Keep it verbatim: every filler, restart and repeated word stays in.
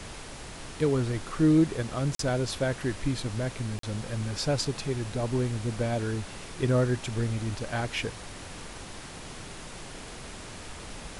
It was a crude and unsatisfactory piece of mechanism and necessitated doubling of the battery in order to bring it into action.